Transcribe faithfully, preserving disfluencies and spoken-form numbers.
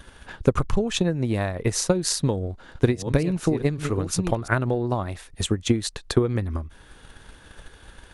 The proportion in the air is so small that its baneful influence upon animal life is reduced to a minimum.